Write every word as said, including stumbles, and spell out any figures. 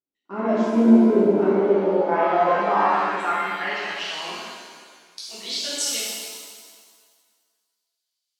Aber ich bin nicht mit den anderen dabei, aber immer auf den gesamten Alltag schauen. Und ich bin